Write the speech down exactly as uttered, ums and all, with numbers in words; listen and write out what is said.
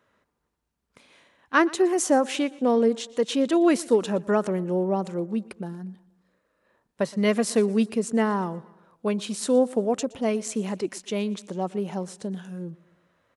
And to herself she acknowledged that she had always thought her brother-in-law rather a weak man, but never so weak as now, when she saw for what a place he had exchanged the lovely Helston home.